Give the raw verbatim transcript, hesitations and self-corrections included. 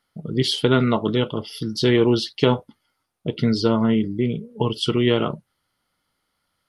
D isefra n Neɣli ɣef Lezzayer uzekka, akken za a yelli, ur ttru ara.